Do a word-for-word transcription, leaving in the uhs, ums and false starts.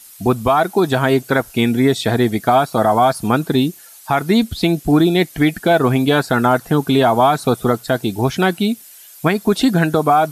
बुधवार को जहां एक तरफ केंद्रीय शहरी विकास और आवास मंत्री हरदीप सिंह पुरी ने ट्वीट कर रोहिंग्या शरणार्थियों के लिए आवास और सुरक्षा की घोषणा की, वहीं कुछ ही घंटों बाद